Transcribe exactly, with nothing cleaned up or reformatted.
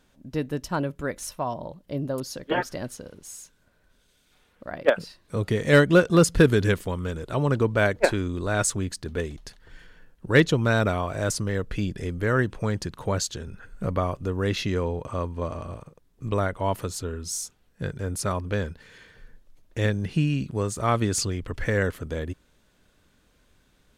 did the ton of bricks fall in those circumstances? Yeah. Right. Yes. Okay, Eric, let, let's pivot here for a minute. I want to go back yeah. to last week's debate. Rachel Maddow asked Mayor Pete a very pointed question about the ratio of uh, black officers in, in South Bend. And he was obviously prepared for that.